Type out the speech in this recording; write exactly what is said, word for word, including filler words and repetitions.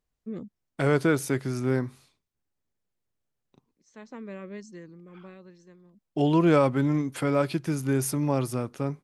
Değil mi? Evet evet sekizdeyim. İstersen beraber izleyelim. Ben bayağıdır izlemiyorum. Olur ya benim felaket izleyesim var zaten.